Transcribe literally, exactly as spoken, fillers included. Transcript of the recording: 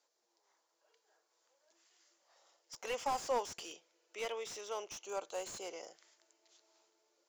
склифосовский первый сезон четвертая серия